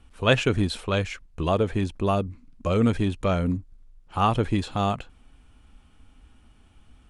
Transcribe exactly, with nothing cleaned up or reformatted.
flesh of his flesh, blood of his blood, bone of his bone, heart of his heart.